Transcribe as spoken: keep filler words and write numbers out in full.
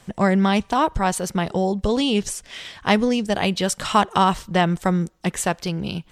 or in my thought process, my old beliefs, I believe that I just cut off them from accepting me.